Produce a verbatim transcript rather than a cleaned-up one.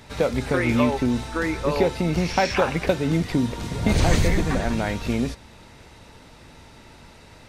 up because Great of YouTube. Oh, Great oh. Your team, he's hyped up because of YouTube. He's hyped up because of the M nineteen.